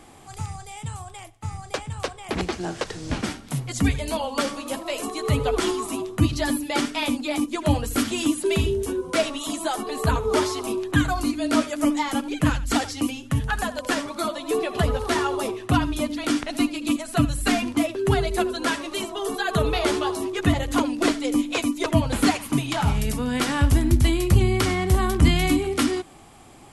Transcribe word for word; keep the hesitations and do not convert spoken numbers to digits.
Make love to me. It's written all over your face. You think I'm easy. We just met and yet you wanna squeeze me. Baby, ease up and stop rushing me. I don't even know you're from Adam. You're not touching me. I'm not the type of girl that you can play the foul way. Buy me a drink and think you're getting some the same day. When it comes to knocking these boots, I demand much. You better come with it if you wanna sex me up. Hey boy, I've been thinking and how dare you?